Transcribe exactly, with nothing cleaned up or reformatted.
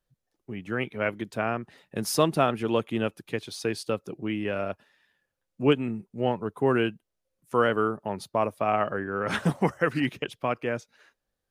we drink, we have a good time. And sometimes you're lucky enough to catch us say stuff that we uh, wouldn't want recorded forever on Spotify or your uh, wherever you catch podcasts.